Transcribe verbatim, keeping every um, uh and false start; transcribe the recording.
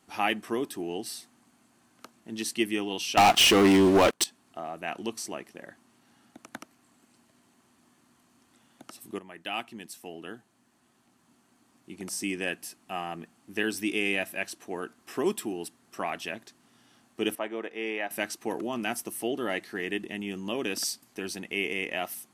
hide Pro Tools and just give you a little shot, show you what uh, that looks like there. So if we go to my Documents folder, you can see that um, there's the A A F Export Pro Tools project. But if I go to A A F Export one, that's the folder I created, and you'll notice there's an A A F